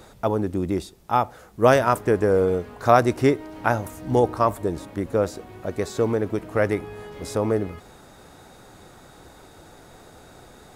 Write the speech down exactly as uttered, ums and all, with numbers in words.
I want to do this. Uh, right after the Karate Kid, I have more confidence because I get so many good credit, so many